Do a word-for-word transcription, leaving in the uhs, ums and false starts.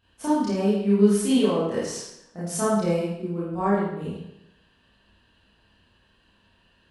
Someday you will see all this, and someday you will pardon me.